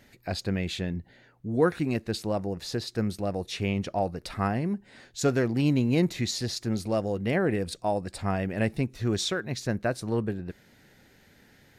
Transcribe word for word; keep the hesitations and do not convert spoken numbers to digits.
estimation working at this level of systems level change all the time. So they're leaning into systems level narratives all the time. And I think to a certain extent, that's a little bit of the